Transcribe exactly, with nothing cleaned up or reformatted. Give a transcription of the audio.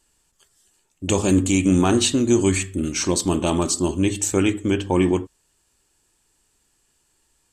Doch entgegen manchen Gerüchten schloss man damals noch nicht völlig mit Hollywood